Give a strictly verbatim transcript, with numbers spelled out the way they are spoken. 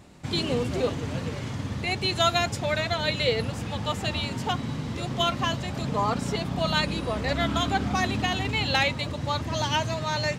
king हुन्थ्यो त्यति जग्गा छोडेर अहिले हेर्नुस् म कसरी छ त्यो पर्खाल चाहिँ त्यो घर सेफको लागि भनेर नगरपालिकाले नै लगाइदिएको पर्खाल आज उहाँलाई